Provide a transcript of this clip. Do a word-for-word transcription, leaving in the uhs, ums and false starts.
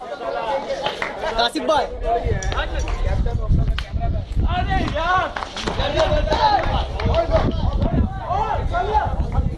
कासिफ भाई अरे यार